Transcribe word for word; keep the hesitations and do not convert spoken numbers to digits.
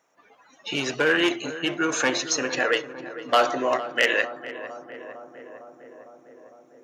He is buried in Hebrew Friendship Cemetery, Baltimore, Maryland.